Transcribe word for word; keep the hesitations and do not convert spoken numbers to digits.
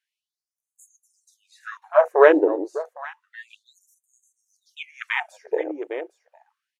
Referendums in the city of Amsterdam.